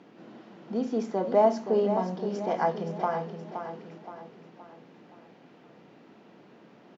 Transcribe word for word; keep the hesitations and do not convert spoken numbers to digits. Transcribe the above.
This is the best Kuih Manggis that I can find.